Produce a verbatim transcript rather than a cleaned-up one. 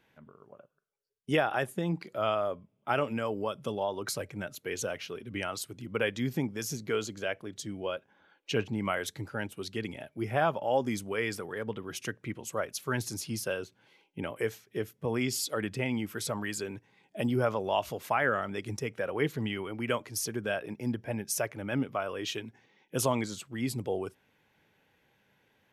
member or whatever. Yeah, I think uh, I don't know what the law looks like in that space, actually, to be honest with you. But I do think this is, goes exactly to what Judge Niemeyer's concurrence was getting at. We have all these ways that we're able to restrict people's rights. For instance, he says, you know, if if police are detaining you for some reason and you have a lawful firearm, they can take that away from you. And we don't consider that an independent Second Amendment violation as long as it's reasonable with